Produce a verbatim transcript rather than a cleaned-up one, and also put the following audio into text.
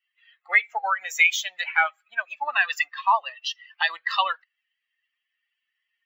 Great for organization to have, you know, even when I was in college, I would color